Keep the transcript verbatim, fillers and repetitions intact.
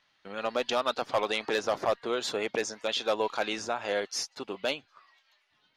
Meu nome é Jonathan, falo da empresa Fator, sou representante da Localiza Hertz. Tudo bem?